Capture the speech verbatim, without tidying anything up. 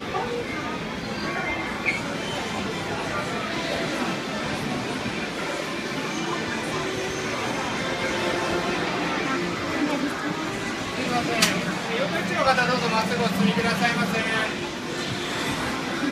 お口の方どうぞまっすぐお進みくださいませ。